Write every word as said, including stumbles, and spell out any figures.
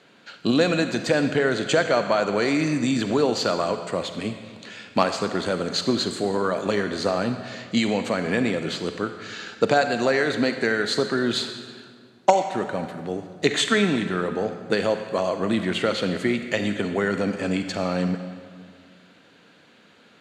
Limited to ten pairs at checkout, by the way. These will sell out, trust me. My slippers have an exclusive four-layer design you won't find in any other slipper. The patented layers make their slippers ultra comfortable, extremely durable. They help uh, relieve your stress on your feet, and you can wear them anytime,